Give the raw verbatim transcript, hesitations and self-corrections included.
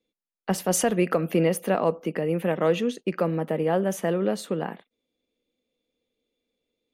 Es fa servir com finestra òptica d'infrarojos i com material de cèl·lula solar.